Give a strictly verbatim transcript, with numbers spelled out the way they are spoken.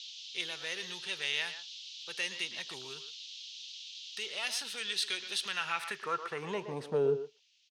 eller hvad det nu kan være, hvordan den er gået. Det er selvfølgelig skønt, hvis man har haft et godt planlægningsmøde.